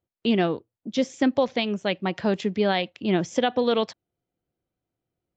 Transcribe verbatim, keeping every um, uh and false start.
you know, just simple things like my coach would be like, you know, sit up a little